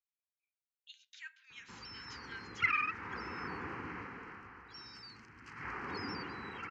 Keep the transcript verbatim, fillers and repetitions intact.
Il capo mi ha affidato un altro.